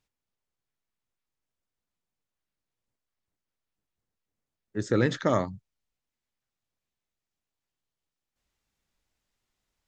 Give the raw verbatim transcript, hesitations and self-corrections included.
Excelente carro.